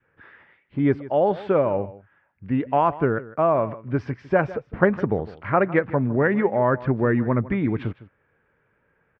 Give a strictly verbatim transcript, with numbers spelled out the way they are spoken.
He is also the author of The Success Principles, how to get from where you are to where you want to be, which is